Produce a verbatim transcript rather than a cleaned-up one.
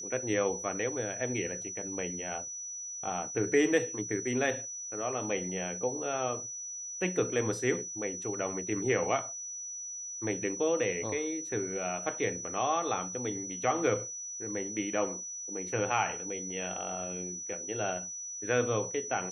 rất nhiều. Và nếu mà em nghĩ là chỉ cần mình à, à, tự tin đi, mình tự tin lên, đó là mình à, cũng à, tích cực lên một xíu, mình chủ động mình tìm hiểu á, mình đừng có để Ờ. cái sự à, phát triển của nó làm cho mình bị choáng ngợp, rồi mình bị động, mình sợ hãi, rồi mình à, kiểu như là rơi vào cái trạng